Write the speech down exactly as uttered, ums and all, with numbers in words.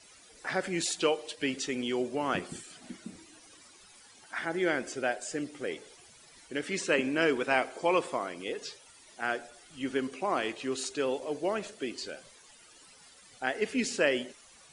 Have you stopped beating your wife? How do you answer that simply? You know, if you say no without qualifying it, uh, you've implied you're still a wife beater. Uh, if you say